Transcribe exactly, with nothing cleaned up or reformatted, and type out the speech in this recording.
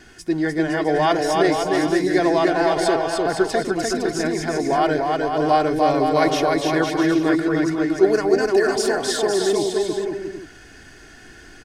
then you're going to have a lot of snakes. Then you got a lot of owls. So, so by protecting the snakes, now you have a lot of a lot of uh, white sharks. They're breeding like crazy. But when I went out there, I saw so many.